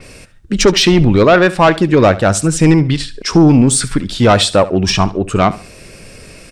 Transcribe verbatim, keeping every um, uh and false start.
Birçok şeyi buluyorlar ve fark ediyorlar ki aslında senin bir çoğunluğu sıfır iki yaşta oluşan, oturan